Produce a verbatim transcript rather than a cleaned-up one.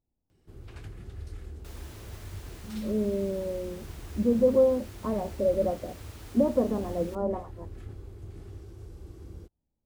Eh, yo llegué a las tres de la tarde. No, perdón, a las nueve de la mañana.